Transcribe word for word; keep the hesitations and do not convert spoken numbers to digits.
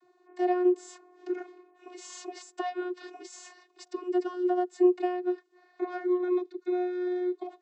Transs, mis, mis toimub, mis, mis tunded valdavad sind praegu? Praegu olen natukene koht-.